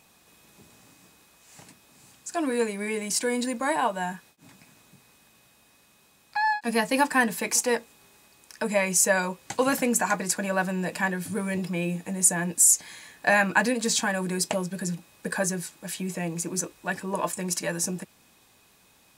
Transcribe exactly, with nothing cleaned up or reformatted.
It's gone really, really strangely bright out there. Okay, I think I've kind of fixed it. Okay, so other things that happened in twenty eleven that kind of ruined me in a sense. Um, I didn't just try and overdose pills because of because of a few things. It was like a lot of things together. Something.